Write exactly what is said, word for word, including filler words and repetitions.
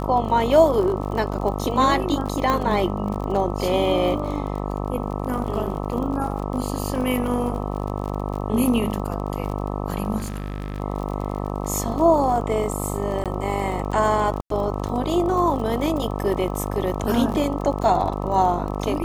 こう迷う、なんかこう決まりきらないので、えなんかどんなおすすめのメニューとかってありますか？そうですね。あと鶏の胸肉で作る鶏天とかは結